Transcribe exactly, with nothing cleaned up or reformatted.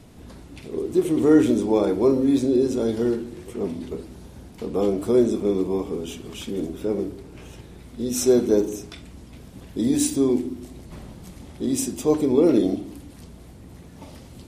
Different versions why. One reason is I heard from uh, Baron Cohen Zechon. He said that they used to they used to talk in learning